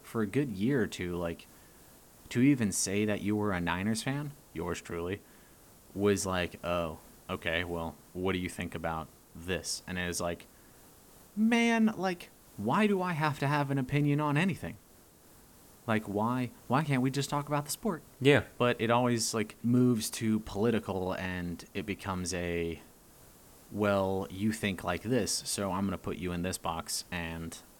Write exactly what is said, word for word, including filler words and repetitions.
for a good year or two, like, to even say that you were a Niners fan, yours truly, was like, oh, okay, well, what do you think about this? And it was like, man, like, why do I have to have an opinion on anything? Like, why why can't we just talk about the sport? Yeah. But it always, like, moves to political, and it becomes a, well, you think like this, so I'm going to put you in this box, and